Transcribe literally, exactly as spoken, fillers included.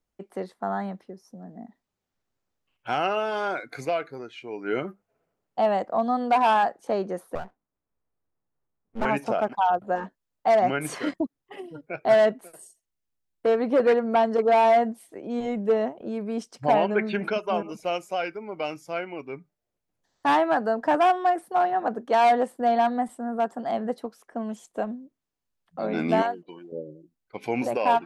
getir falan yapıyorsun hani. Ha, kız arkadaşı oluyor. Evet, onun daha şeycesi. Daha Manita. Sokak ağzı. Evet. Manita. Evet. Tebrik ederim, bence gayet iyiydi. İyi bir iş çıkardın. Tamam da kim kazandı? Sen saydın mı? Ben saymadım. Saymadım. Kazanmasını oynamadık ya. Öylesine eğlenmesine zaten evde çok sıkılmıştım. O yüzden... Kafamız dağıldı